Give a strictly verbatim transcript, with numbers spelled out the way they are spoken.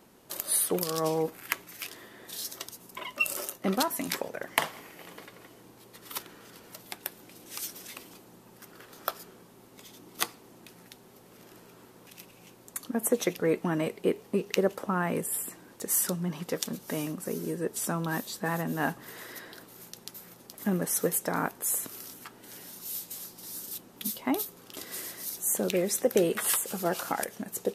swirl embossing folder. That's such a great one. It, it, it, it applies to so many different things. I use it so much. That and the, and the Swiss dots. Okay. So there's the base of our card. Let's put